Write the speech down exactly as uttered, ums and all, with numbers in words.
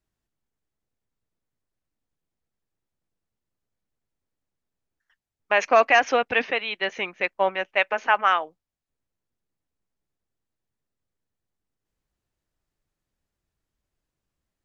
Mas qual que é a sua preferida, assim, que você come até passar mal?